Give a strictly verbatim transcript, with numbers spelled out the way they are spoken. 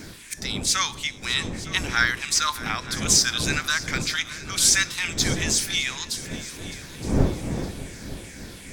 So he went and hired himself out to a citizen of that country who sent him to his fields